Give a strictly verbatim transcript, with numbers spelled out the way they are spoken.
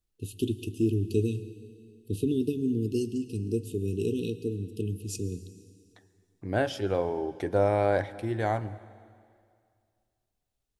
التفكير الكتير وكده، ففي موضوع من المواضيع دي كان جات في بالي، ايه رأيك كده نتكلم فيه سوا؟ ماشي لو كده، احكي لي عنه.